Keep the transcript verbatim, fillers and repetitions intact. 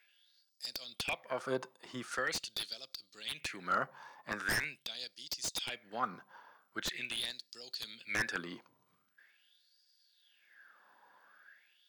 And on top of it, he first developed a brain tumor and then diabetes type one, which in the end broke him mentally.